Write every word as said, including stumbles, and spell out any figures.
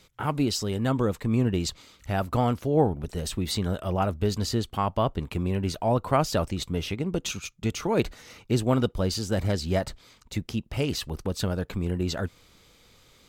Obviously, a number of communities have gone forward with this. We've seen a, a lot of businesses pop up in communities all across Southeast Michigan, but tr- Detroit is one of the places that has yet to keep pace with what some other communities are.